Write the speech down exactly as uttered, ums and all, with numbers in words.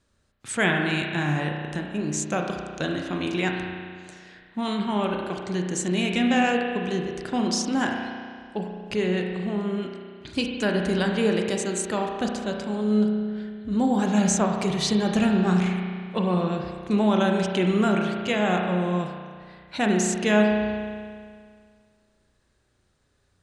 Franny är den yngsta dottern i familjen. Hon har gått lite sin egen väg och blivit konstnär. Och hon hittade till Angelica-sällskapet för att hon målar saker ur sina drömmar. Och målar mycket mörka och hemska